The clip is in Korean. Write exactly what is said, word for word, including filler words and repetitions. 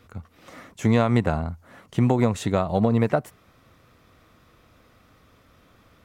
그러니까 중요합니다. 김보경 씨가 어머님의 따뜻